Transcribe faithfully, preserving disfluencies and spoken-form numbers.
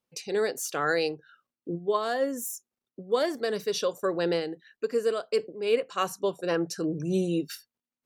itinerant starring was was beneficial for women because it it made it possible for them to leave